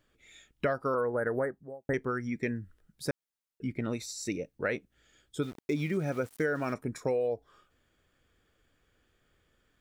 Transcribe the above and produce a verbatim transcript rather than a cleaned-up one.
darker or lighter white wallpaper, you can set, you can at least see it, right? So you do have a fair amount of control